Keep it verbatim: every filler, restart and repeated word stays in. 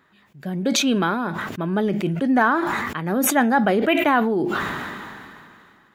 గండు చీమ మమ్మల్ని తింటుందా? అనవసరంగా భయపెట్టావు.